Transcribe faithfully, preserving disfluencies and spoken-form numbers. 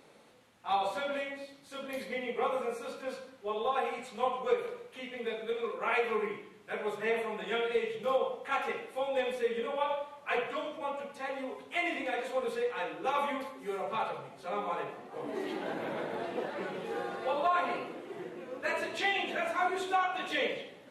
Our siblings, siblings meaning brothers and sisters, wallahi, it's not worth keeping that little rivalry that was there from the young age. No, cut it. Phone them and say, you know what? I don't want to tell you anything. I just want to say, I love you. You're a part of me. Salaam alaikum. Wallahi, that's a change. That's how you start the change.